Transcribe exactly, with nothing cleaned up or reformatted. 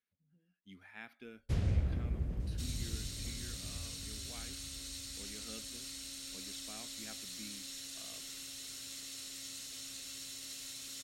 Mm-hmm. You have to be accountable to your to your uh, your wife or your husband or your spouse. You have to be uh,